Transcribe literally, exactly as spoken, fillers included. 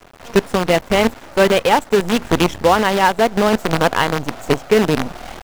Unterstützung der Fans soll der erste Sieg für die Sporner ja seit neunzehnhunderteinundsiebzig gelingen.